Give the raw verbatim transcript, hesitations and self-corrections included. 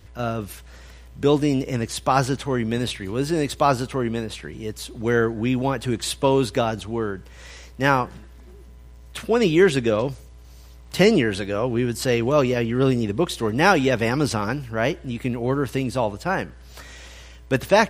of building an expository ministry. What is an expository ministry? It's where we want to expose God's word. Now, twenty years ago, ten years ago, we would say, well, yeah, you really need a bookstore. Now you have Amazon, right? You can order things all the time. But the fact